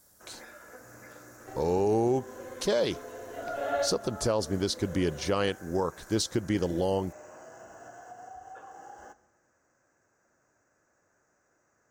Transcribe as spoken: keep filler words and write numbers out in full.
Okay. Something tells me this could be a giant work. This could be the long